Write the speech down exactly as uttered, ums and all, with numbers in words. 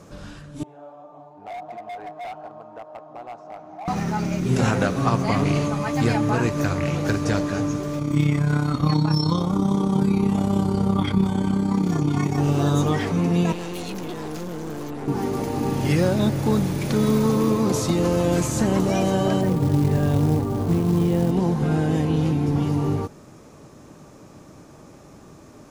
Nanti mereka akan mendapat balasan terhadap apa yang mereka kerjakan. Ya Allah, ya Rahman, ya Rahim, ya Quddus, ya Salam, ya Mu'min, ya Muhaimin.